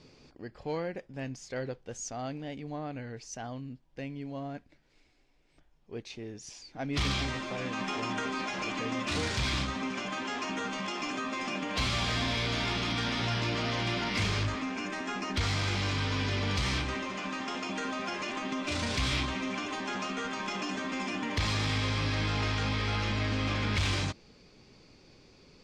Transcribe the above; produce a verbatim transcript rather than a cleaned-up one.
record, then start up the song that you want or sound thing you want, which is, I'm using Amplifier and